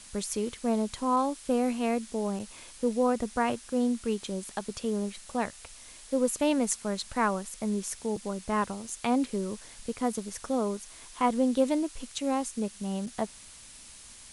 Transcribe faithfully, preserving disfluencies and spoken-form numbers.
pursuit ran a tall, fair-haired boy who wore the bright green breeches of a tailor's clerk, who was famous for his prowess in these schoolboy battles, and who, because of his clothes, had been given the picturesque nickname of